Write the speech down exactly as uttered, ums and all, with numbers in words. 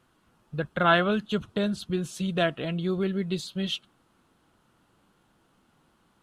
The tribal chieftains will see that and you will be dismissed.